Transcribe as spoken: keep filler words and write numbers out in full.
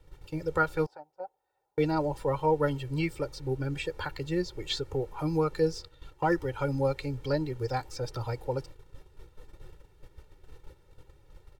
Looking at the Bradfield Centre, we now offer a whole range of new flexible membership packages which support home workers, hybrid home working blended with access to high quality